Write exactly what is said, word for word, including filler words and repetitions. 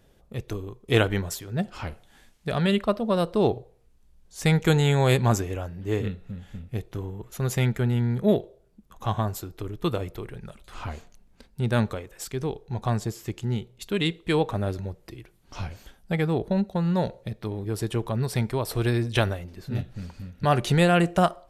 えっと、選びますよね。はい、でアメリカとかだと選挙人をまず選んで、うんうんうん、えっと、その選挙人を過半数取ると大統領になると、はい、に段階ですけど、まあ、間接的にひとりいち票は必ず持っている、はい、だけど香港の、えっと、行政長官の選挙はそれじゃないんですね、うんうんうん、まあ、ある決められた